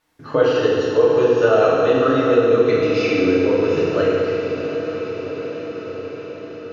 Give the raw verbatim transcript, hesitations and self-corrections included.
Questions. What was, uh, when were you in Mogadishu and what was it like?